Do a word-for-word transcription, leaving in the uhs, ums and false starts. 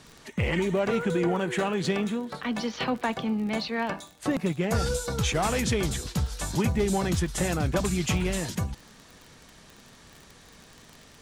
Anybody could be one of Charlie's Angels? I just hope I can measure up. Think again. Charlie's Angels. Weekday mornings at ten on W G N.